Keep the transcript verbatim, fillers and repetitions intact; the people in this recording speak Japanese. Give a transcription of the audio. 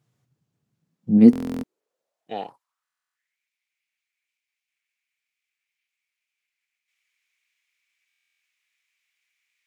めうん。